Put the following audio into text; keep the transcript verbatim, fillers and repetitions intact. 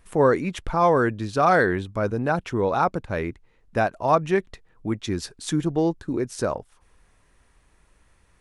For each power desires by the natural appetite that object which is suitable to itself.